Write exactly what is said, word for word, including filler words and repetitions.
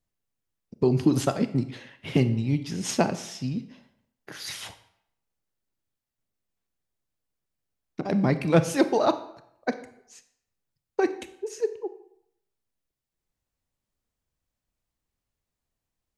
Vamos usar o Eninho. Eninho de Saci. Ai, Mike nasceu lá. Mike nasceu.